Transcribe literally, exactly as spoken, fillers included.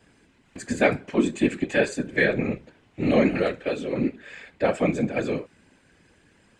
Insgesamt positiv getestet werden neunhundert Personen. Davon sind also